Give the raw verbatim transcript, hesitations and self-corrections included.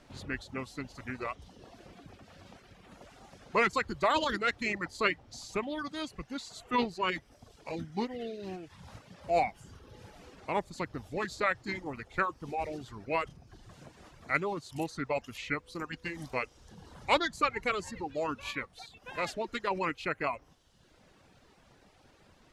This makes no sense to do that. But it's like the dialogue in that game, it's like similar to this, but this feels like a little off. I don't know if it's like the voice acting or the character models or what. I know it's mostly about the ships and everything, but I'm excited to kind of see the large ships. That's one thing I want to check out.